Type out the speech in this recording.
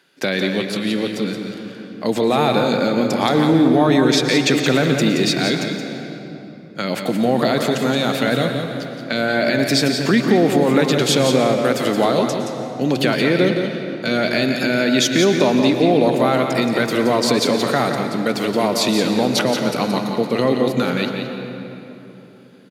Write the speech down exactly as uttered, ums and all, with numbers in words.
Die wordt, die wordt uh, overladen. Uh, want Hyrule Warriors Age of Calamity is uit. Uh, of komt morgen uit volgens mij, ja, vrijdag. Uh, en het is een prequel voor Legend of Zelda Breath of the Wild. honderd jaar eerder. Uh, en uh, je speelt dan die oorlog waar het in Breath of the Wild steeds over gaat. Want in Breath of the Wild zie je een landschap met allemaal kapotte robots. Nou, weet je.